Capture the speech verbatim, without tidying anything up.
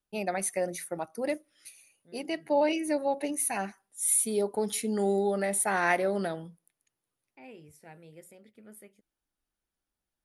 ainda mais que é ano de formatura. Uhum. E depois eu vou pensar se eu continuo nessa área ou não. É isso, amiga. Sempre que você